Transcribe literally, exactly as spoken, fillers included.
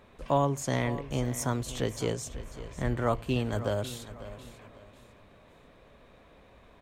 all sand in some stretches and rocky in others.